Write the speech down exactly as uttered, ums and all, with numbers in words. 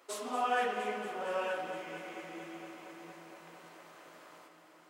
Smiling